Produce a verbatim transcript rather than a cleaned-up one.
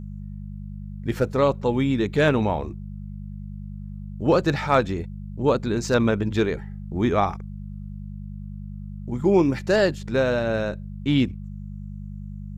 لفترات طويلة كانوا معهم، وقت الحاجة وقت الإنسان ما بنجرح ويقع ويكون محتاج لإيد